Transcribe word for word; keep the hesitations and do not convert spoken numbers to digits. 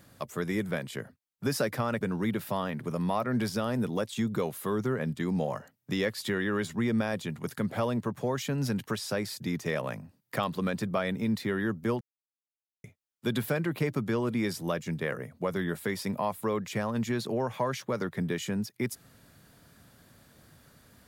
up for the adventure. This iconic has been redefined with a modern design that lets you go further and do more. The exterior is reimagined with compelling proportions and precise detailing, complemented by an interior built. The Defender capability is legendary. Whether you're facing off-road challenges or harsh weather conditions, it's